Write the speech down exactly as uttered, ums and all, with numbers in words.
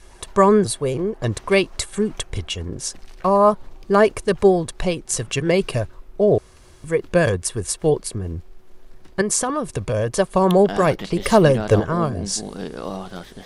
bronzewing and great fruit pigeons are, like the bald pates of Jamaica, all favourite birds with sportsmen. And some of the birds are far more brightly coloured than ours.